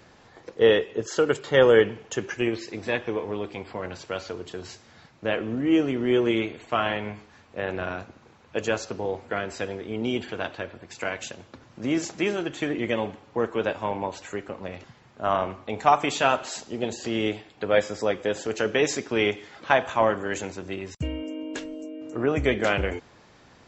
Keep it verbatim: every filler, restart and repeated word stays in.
it, it's sort of tailored to produce exactly what we're looking for in espresso, which is that really, really fine and uh, adjustable grind setting that you need for that type of extraction. These, these are the two that you're going to work with at home most frequently. Um, in coffee shops, you're going to see devices like this, which are basically high-powered versions of these. A really good grinder.